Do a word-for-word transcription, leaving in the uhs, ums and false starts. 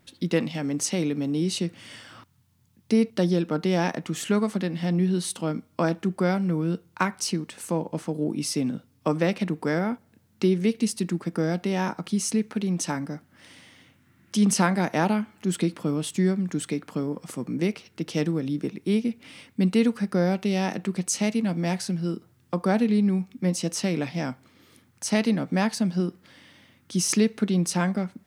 i den her mentale manege. Det, der hjælper, det er, at du slukker for den her nyhedsstrøm, og at du gør noget aktivt for at få ro i sindet. Og hvad kan du gøre? Det vigtigste, du kan gøre, det er at give slip på dine tanker. Dine tanker er der. Du skal ikke prøve at styre dem. Du skal ikke prøve at få dem væk. Det kan du alligevel ikke. Men det, du kan gøre, det er, at du kan tage din opmærksomhed, og gør det lige nu, mens jeg taler her. Tag din opmærksomhed. Giv slip på dine tanker.